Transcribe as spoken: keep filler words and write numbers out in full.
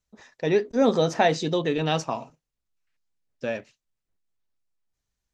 感觉任何菜系都可以跟他吵。对。